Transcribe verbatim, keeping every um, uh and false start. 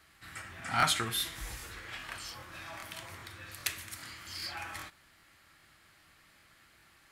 Astros.